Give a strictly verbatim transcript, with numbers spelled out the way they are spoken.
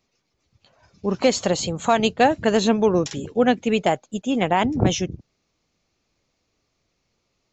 Orquestra simfònica que desenvolupi una activitat itinerant majoritàriament en català.